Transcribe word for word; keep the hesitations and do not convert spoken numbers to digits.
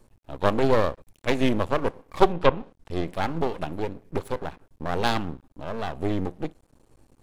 À, còn bây giờ cái gì mà pháp luật không cấm thì cán bộ đảng viên được phép làm, mà làm nó là vì mục đích